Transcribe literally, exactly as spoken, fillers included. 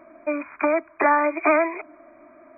Tasted blood and